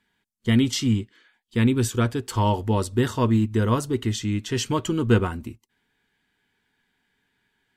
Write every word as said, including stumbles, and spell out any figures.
یعنی چی؟ یعنی به صورت تاق‌باز بخوابید، دراز بکشید، چشماتون رو ببندید.